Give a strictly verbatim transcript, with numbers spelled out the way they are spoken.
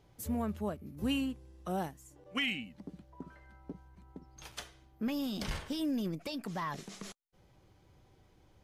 What's more important, weed or us? Weed! Man, he didn't even think about it.